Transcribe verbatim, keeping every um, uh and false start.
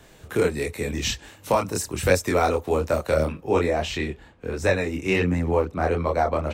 környékén is. Fantasztikus fesztiválok voltak, óriási zenei élmény volt már önmagában a